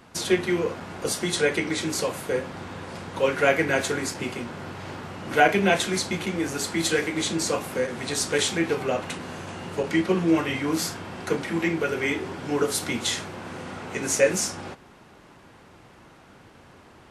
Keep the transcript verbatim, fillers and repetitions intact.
demonstrate you a speech recognition software called Dragon Naturally Speaking. Dragon Naturally Speaking is the speech recognition software which is specially developed for people who want to use computing by the way mode of speech. In the sense,